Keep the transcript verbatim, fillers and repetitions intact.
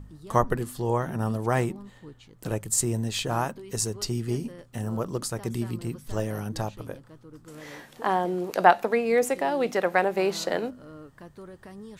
carpeted floor, and on the right that I could see in this shot is a T V and what looks like a D V D player on top of it. Um, about three years ago, we did a renovation